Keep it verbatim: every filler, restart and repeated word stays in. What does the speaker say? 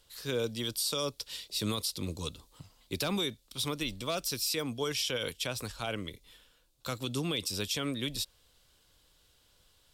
к девятьсот семнадцатому году. И там будет, посмотрите, двадцать семь больше частных армий. Как вы думаете, зачем люди...